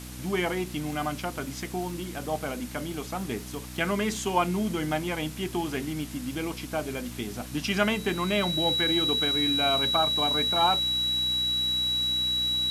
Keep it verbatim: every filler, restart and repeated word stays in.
Due reti in una manciata di secondi ad opera di Camilo Sanvezzo, che hanno messo a nudo in maniera impietosa i limiti di velocità della difesa. Decisamente non è un buon periodo per il reparto arretrato.